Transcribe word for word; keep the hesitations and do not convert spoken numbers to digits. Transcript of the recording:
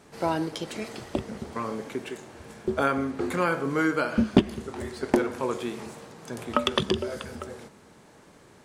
Brian McKittrick. Brian McKittrick. Um, can I have a mover that we accept that apology? Thank you, Councillor Baker. Thank you.